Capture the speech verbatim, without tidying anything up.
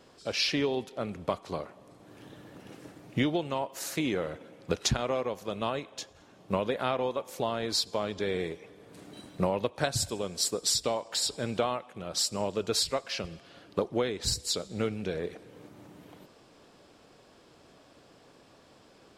a shield and buckler. You will not fear the terror of the night, nor the arrow that flies by day, nor the pestilence that stalks in darkness, nor the destruction that wastes at noonday.